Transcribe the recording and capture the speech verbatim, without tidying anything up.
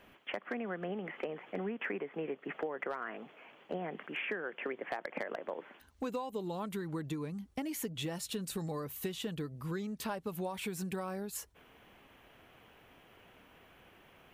Check for any remaining stains and retreat as needed before drying. And be sure to read the fabric care labels. With all the laundry we're doing, any suggestions for more efficient or green type of washers and dryers?